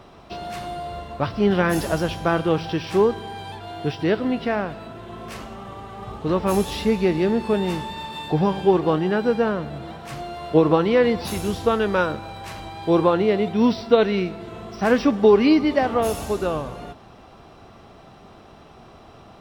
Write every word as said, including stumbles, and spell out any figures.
وقتی این رنج ازش برداشته شد داشت دق میکرد. خدا فرمود چیه گریه میکنی؟ گفت قربانی ندادم. قربانی یعنی چی دوستان من؟ قربانی یعنی دوست داری سرشو بریدی در راه خدا.